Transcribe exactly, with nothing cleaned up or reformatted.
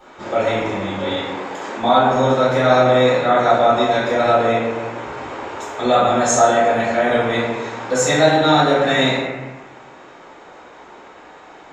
पढ़ाई थी पई। मालपुर का क्या हाल है, राठाबादी का क्या हाल है, अल्लाह बने सारे कने खैर हुए। दसेना जना अज अपने